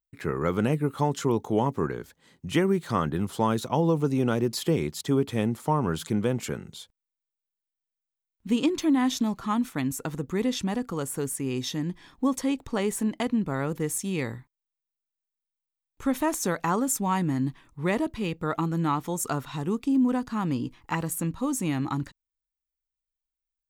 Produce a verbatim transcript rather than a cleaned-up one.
Director of an agricultural cooperative, Jerry Condon flies all over the United States to attend farmers' conventions. The International Conference of the British Medical Association will take place in Edinburgh this year. Professor Alice Wyman read a paper on the novels of Haruki Murakami at a symposium on